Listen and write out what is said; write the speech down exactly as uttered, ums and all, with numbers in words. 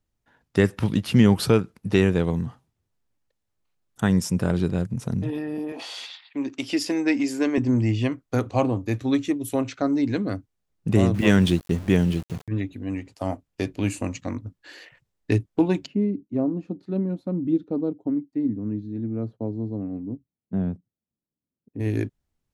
Deadpool iki mi yoksa Daredevil mı? Hangisini tercih ederdin sence? Ee, Şimdi ikisini de izlemedim diyeceğim. E, Pardon, Deadpool iki bu son çıkan değil değil mi? Değil, Aa, bir pardon. önceki, bir önceki. Bir önceki, bir önceki, tamam. Deadpool üç son çıkandı. Deadpool iki yanlış hatırlamıyorsam bir kadar komik değildi. Onu izleyeli biraz fazla zaman oldu. Evet. Ee,